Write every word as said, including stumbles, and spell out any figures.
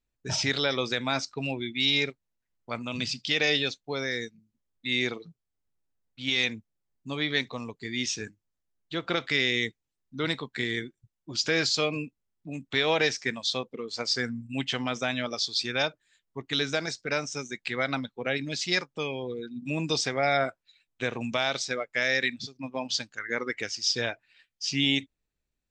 decirle a los demás cómo vivir cuando ni siquiera ellos pueden vivir bien, no viven con lo que dicen. Yo creo que lo único que ustedes son un- peores que nosotros, hacen mucho más daño a la sociedad porque les dan esperanzas de que van a mejorar y no es cierto, el mundo se va a derrumbar, se va a caer y nosotros nos vamos a encargar de que así sea. Si